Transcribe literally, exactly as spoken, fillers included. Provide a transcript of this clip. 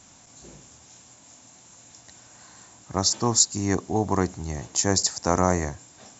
ростовские оборотни часть вторая